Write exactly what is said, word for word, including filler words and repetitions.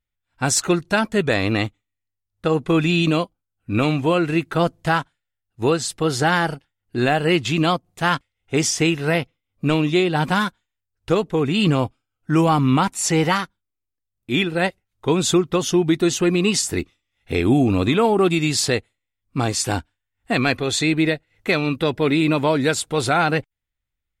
Ascoltate bene. Topolino non vuol ricotta, vuol sposar la reginotta, e se il re non gliela dà, Topolino lo ammazzerà. Il re consultò subito i suoi ministri e uno di loro gli disse: Maestà, è mai possibile che un topolino voglia sposare